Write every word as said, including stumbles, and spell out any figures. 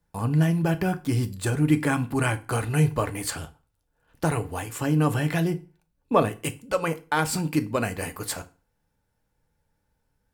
अनलाइनबाट केही जरुरी काम पुरा गर्नै पर्नेछ, तर वाइफाई नभएकाले मलाई एकदमै आशङ्कित बनाइरहेको छ।